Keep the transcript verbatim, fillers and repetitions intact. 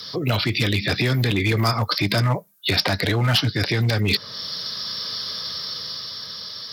la oficialización del idioma occitano y hasta creó una asociación de amistad